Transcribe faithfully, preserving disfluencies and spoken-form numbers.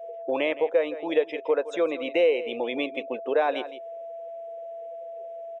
Un'epoca in cui la circolazione di idee e di movimenti culturali